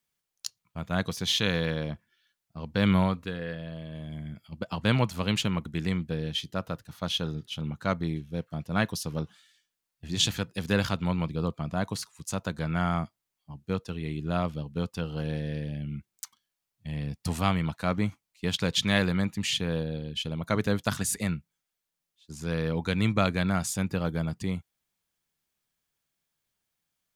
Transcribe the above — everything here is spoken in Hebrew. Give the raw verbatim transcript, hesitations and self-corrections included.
פנתנייקוס יש הרבה מאוד, הרבה, הרבה מאוד דברים שמקבילים בשיטת ההתקפה של, של מכבי ופנתנייקוס, אבל יש הבדל אחד מאוד מאוד גדול. פנתנייקוס קבוצת הגנה הרבה יותר יעילה והרבה יותר אה, אה, טובה ממכבי, כי יש לה את שני האלמנטים ש, שלמכבי תל אביב תכלס אין, שזה עוגנים בהגנה, סנטר הגנתי.